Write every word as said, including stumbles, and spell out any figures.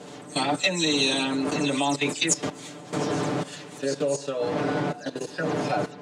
Uh, in the um, in the mounting kit, there's also a little filter pad.